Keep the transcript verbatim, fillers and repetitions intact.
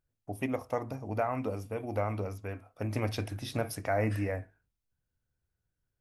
وفي اللي اختار ده، وده عنده اسباب وده عنده اسباب، فانت ما تشتتيش نفسك عادي يعني.